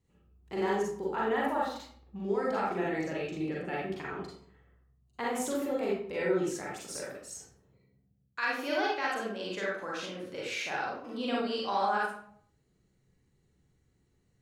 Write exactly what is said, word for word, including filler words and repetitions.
And that is, I mean, I've watched more documentaries on Aging Egypt than I can count, and I still feel like I barely scratched the surface. I feel like that's a major portion of this show. You know, we all have